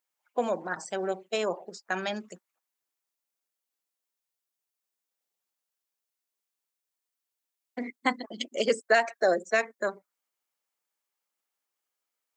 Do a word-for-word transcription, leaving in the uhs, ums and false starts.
como más europeo, justamente. Exacto, exacto.